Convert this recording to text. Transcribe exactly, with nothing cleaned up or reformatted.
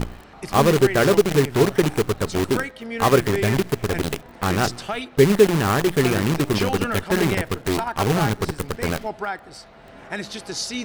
அவரது தளபதிகள் தோற்கடிக்கப்பட்ட போது அவர்கள் தண்டிக்கப்படவில்லை. ஆனால் பெண்களின் ஆடைகளை அணிந்து கொள்வது கட்டளையிடப்பட்டு அவமானப்படுத்தப்பட்டனர்.